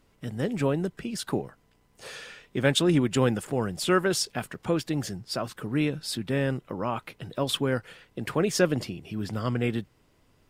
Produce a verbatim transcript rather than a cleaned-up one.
and then joined the Peace Corps. Eventually, he would join the Foreign Service after postings in South Korea, Sudan, Iraq, and elsewhere. In twenty seventeen, he was nominated